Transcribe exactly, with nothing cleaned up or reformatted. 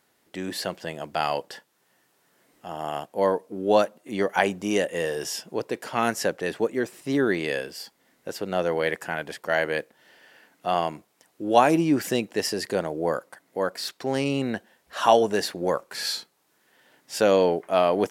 do something about, uh, or what your idea is, what the concept is, what your theory is. That's another way to kind of describe it. Um, why do you think this is going to work? Or explain how this works. So uh, with